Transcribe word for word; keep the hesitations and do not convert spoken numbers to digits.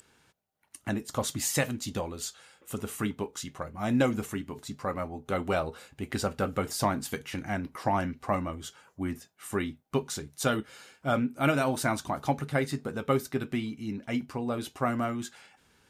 And it's cost me seventy dollars for the free Booksy promo. I know the free Booksy promo will go well because I've done both science fiction and crime promos with free Booksy. So um, I know that all sounds quite complicated, but they're both going to be in April, those promos.